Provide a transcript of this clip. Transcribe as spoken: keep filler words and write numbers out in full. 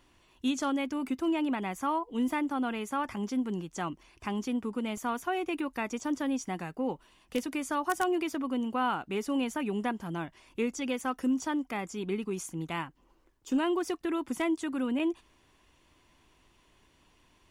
이전에도 교통량이 많아서 운산터널에서 당진분기점, 당진부근에서 서해대교까지 천천히 지나가고 계속해서 화성휴게소 부근과 매송에서 용담터널, 일찍에서 금천까지 밀리고 있습니다. 중앙고속도로 부산 쪽으로는